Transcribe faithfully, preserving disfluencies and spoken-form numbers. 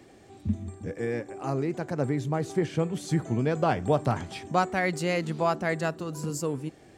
É, a lei está cada vez mais fechando o círculo, né, Dai? Boa tarde. Boa tarde, Ed. Boa tarde a todos os ouvintes.